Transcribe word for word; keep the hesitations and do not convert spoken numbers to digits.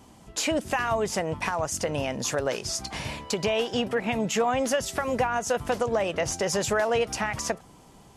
two thousand Palestinians released. Today, Ibrahim joins us from Gaza for the latest as Israeli attacks have